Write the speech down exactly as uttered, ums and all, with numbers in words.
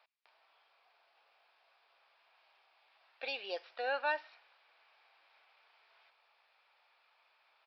Приветствую вас.